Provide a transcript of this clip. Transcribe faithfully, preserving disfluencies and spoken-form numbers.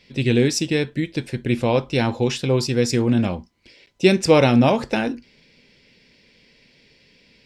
Die Lösungen bieten für Private auch kostenlose Versionen an. Die haben zwar auch Nachteile.